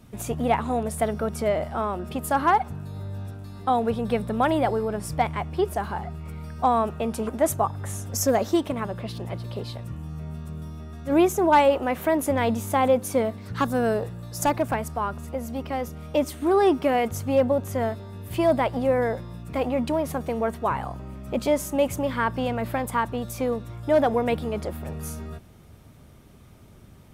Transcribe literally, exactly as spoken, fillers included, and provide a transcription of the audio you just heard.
To eat at home instead of go to um, Pizza Hut, um, we can give the money that we would have spent at Pizza Hut um, into this box so that he can have a Christian education. The reason why my friends and I decided to have a sacrifice box is because it's really good to be able to feel that you're, that you're doing something worthwhile. It just makes me happy and my friends happy to know that we're making a difference.